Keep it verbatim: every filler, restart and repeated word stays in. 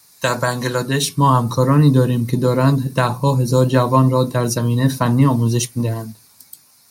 در بنگلادش ما همکارانی داریم که دارند دهها هزار جوان را در زمینه فنی آموزش میدهند.